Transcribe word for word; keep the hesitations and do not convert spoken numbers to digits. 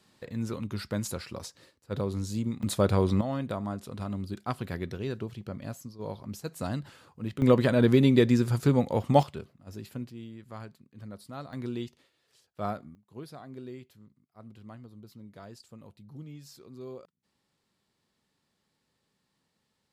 Insel und Gespensterschloss. zweitausendsieben und zweitausendneun, damals unter anderem in Südafrika gedreht. Da durfte ich beim ersten so auch am Set sein. Und ich bin, glaube ich, einer der wenigen, der diese Verfilmung auch mochte. Also ich finde, die war halt international angelegt, war größer angelegt, atmete manchmal so ein bisschen den Geist von auch die Goonies und so.